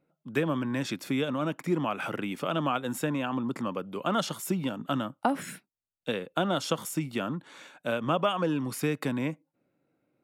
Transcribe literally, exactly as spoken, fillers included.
دايما مناشد فيها انه انا كتير مع الحريه، فانا مع الانسان يعمل مثل ما بده. انا شخصيا انا أف ايه انا شخصيا ما بعمل المساكنه